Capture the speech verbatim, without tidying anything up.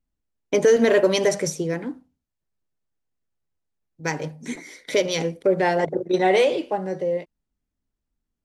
Entonces me recomiendas que siga, ¿no? Vale, genial. Pues nada, la terminaré y cuando te,